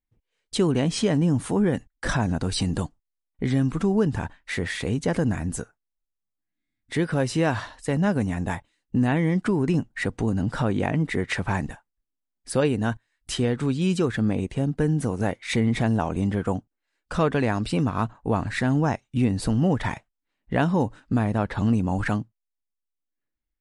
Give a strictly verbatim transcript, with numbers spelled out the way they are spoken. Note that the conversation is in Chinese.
就连县令夫人看了都心动，忍不住问他是谁家的男子。只可惜啊，在那个年代，男人注定是不能靠颜值吃饭的。所以呢，铁柱依旧是每天奔走在深山老林之中，靠着两匹马往山外运送木柴，然后买到城里谋生。